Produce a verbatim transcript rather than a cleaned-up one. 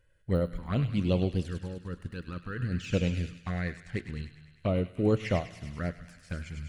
Whereupon he leveled his revolver at the dead leopard and, shutting his eyes tightly, fired four shots in rapid succession.